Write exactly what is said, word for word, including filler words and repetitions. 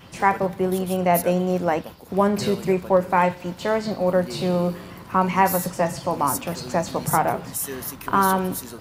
trap of believing that they need like one, two, three, four, five features in order to um, have a successful launch or successful product. Um,